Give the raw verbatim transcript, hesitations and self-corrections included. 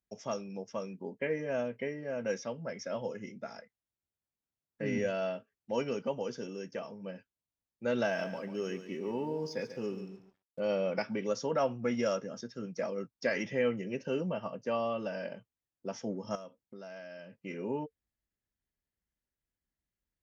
Một phần một phần của cái, ơ, cái, ơ, đời sống mạng xã hội hiện tại. Thì, Ừm. ờ, mỗi người có mỗi sự lựa chọn mà, nên là mọi người, kiểu, sẽ thường ờ, đặc biệt là số đông bây giờ thì họ sẽ thường chọn chạy theo những cái thứ mà họ cho là là phù hợp, là, kiểu